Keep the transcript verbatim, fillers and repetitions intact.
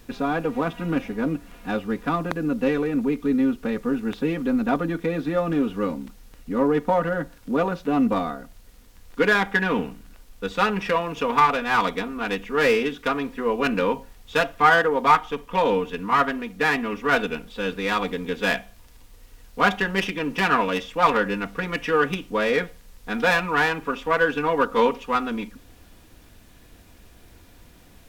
side of western Michigan, as recounted in the daily and weekly newspapers received in the W K Z O newsroom. Your reporter, Willis Dunbar. Good afternoon. The sun shone so hot in Allegan that its rays, coming through a window, set fire to a box of clothes in Marvin McDaniel's residence, says the Allegan Gazette. Western Michigan generally sweltered in a premature heat wave and then ran for sweaters and overcoats when the